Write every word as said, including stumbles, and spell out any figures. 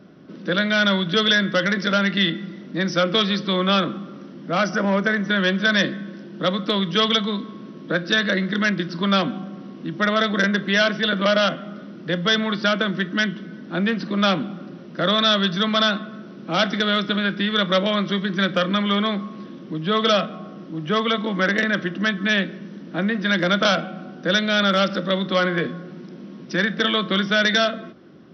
తెలంగాణ ఉద్యోగులను ప్రకటించడానికి నేను సంతోషిస్తూ ఉన్నాను. రాష్ట్రం అవతరించిన వెంటనే ప్రభుత్వ ఉద్యోగులకు ప్రత్యేక ఇంక్రిమెంట్ ఇచ్చుకున్నాం. ఇప్పటివరకు రెండు పీఆర్సీల ద్వారా డెబ్బై మూడు శాతం ఫిట్మెంట్ అందించుకున్నాం. కరోనా విజృంభణ ఆర్థిక వ్యవస్థ మీద తీవ్ర ప్రభావం చూపించిన తరుణంలోనూ ఉద్యోగుల ఉద్యోగులకు మెరుగైన ఫిట్మెంట్నే అందించిన ఘనత తెలంగాణ రాష్ట్ర ప్రభుత్వానిదే. చరిత్రలో తొలిసారిగా